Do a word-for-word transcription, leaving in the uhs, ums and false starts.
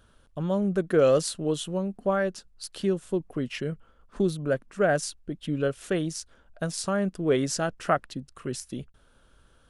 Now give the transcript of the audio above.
Among the girls was one quiet, skillful creature, whose black dress, peculiar face, and silent ways attracted Christie.